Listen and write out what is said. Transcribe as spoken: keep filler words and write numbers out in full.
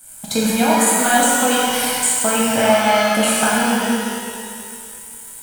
Czyli w nią mają swoich, swoich e, też fanów.